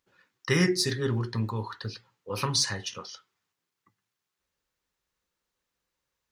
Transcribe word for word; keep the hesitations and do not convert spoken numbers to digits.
Дээд зэргээр үр дүнгээ өгтөл улам сайжруул.